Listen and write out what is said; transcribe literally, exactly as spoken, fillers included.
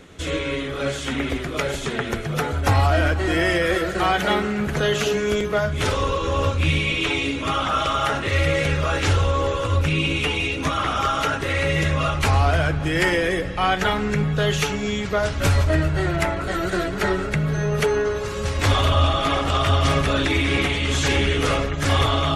शिव शिव शिव आते अनंत शिव योगी महादेव योगी महादेव आते अनंत शिव महाबली शिव।